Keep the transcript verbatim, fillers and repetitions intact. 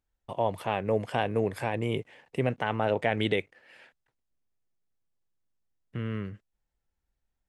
อ้อมค่านมค่านู่นค่านี่ที่มันตามมากับการมีเด็กอืม